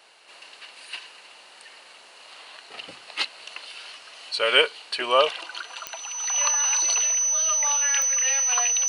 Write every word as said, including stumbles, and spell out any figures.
Is that it? Too low?